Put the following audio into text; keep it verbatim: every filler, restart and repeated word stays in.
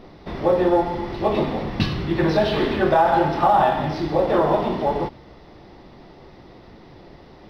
what they were looking for. You can essentially peer back in time and see what they were looking for